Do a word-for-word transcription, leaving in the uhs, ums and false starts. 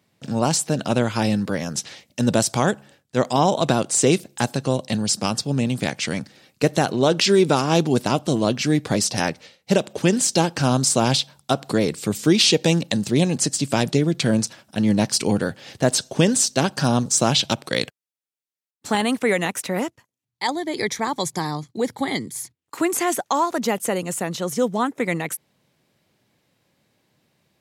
less than other high-end brands. And the best part? They're all about safe, ethical, and responsible manufacturing. Get that luxury vibe without the luxury price tag. Hit up quince.com slash upgrade for free shipping and three sixty-five day returns on your next order. That's quince.com slash upgrade. Planning for your next trip? Elevate your travel style with Quince. Quince has all the jet-setting essentials you'll want for your next